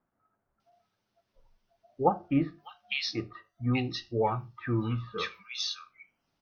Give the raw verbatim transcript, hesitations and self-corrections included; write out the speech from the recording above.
What is it you want to research?